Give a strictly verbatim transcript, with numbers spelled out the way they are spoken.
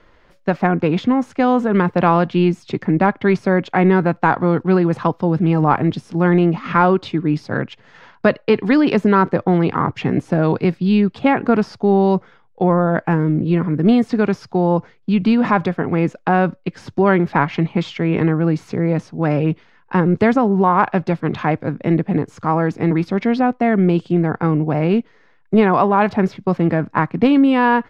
the foundational skills and methodologies to conduct research. I know that that really was helpful with me a lot in just learning how to research. But it really is not the only option. So if you can't go to school or um, you don't have the means to go to school, you do have different ways of exploring fashion history in a really serious way. Um, there's a lot of different type of independent scholars and researchers out there making their own way. You know, a lot of times people think of academia